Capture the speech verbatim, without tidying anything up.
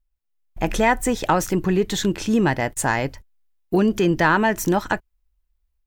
erklärt sich aus dem politischen Klima der Zeit und den damals noch